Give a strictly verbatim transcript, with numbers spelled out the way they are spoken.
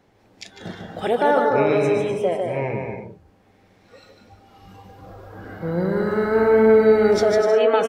これからの別人生。うん、うーん、それを今